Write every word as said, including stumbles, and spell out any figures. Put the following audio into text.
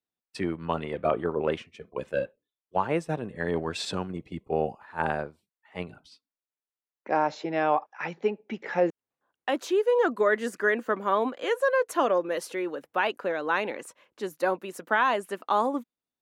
to money, about your relationship with it. Why is that an area where so many people have hangups? Gosh, you know, I think because achieving a gorgeous grin from home isn't a total mystery with Bite Clear aligners. Just don't be surprised if all of